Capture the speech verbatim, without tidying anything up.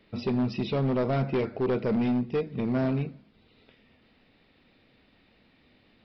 se non si sono lavati accuratamente le mani